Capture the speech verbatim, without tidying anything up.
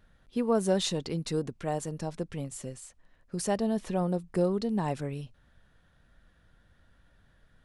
He was ushered into the presence of the princess, who sat on a throne of gold and ivory.